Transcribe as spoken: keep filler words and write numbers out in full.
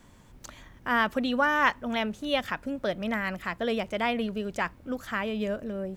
อ่าพอดีว่าโรงแรมพี่อะค่ะเพิ่งเปิดไม่นานค่ะก็เลยอยากจะได้รีวิวจากลูกค้าเยอะๆเลย